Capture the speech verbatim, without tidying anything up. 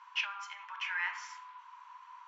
John's in Bucharest.